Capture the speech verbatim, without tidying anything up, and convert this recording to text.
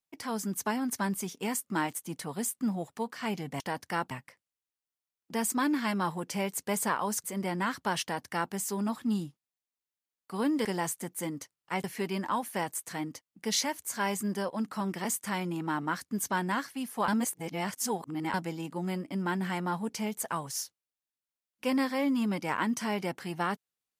zweitausendzweiundzwanzig erstmals die Touristenhochburg Heidelberg gab. Dass Mannheimer Hotels besser aus in der Nachbarstadt gab es so noch nie. Gründe gelastet sind, also für den Aufwärtstrend. Geschäftsreisende und Kongressteilnehmer machten zwar nach wie vor Belegungen in Mannheimer Hotels aus. Generell nehme der Anteil der Privat